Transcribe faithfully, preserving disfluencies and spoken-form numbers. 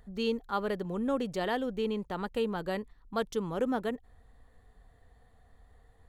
அலாவுத்தீன் அவரது முன்னோடி ஜலாலுத்தீனின் தமக்கை மகன் மற்றும் மருமகன்.